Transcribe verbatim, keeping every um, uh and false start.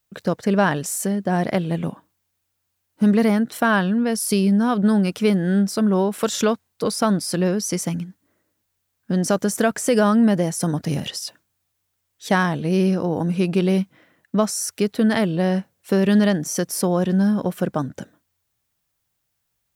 rykket opp til værelset der Elle lå. Hun ble rent fælen ved synet av den unge kvinnen som lå forslått og sanseløs i sengen. Hun satte straks i gang med det som måtte gjøres. Kjærlig og omhyggelig vasket hun Elle før hun renset sårene og forbandt dem.